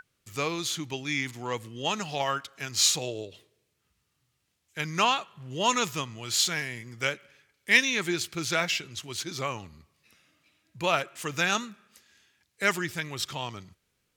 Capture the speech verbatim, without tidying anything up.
those who believed were of one heart and soul. And not one of them was saying that any of his possessions was his own. But for them, everything was common.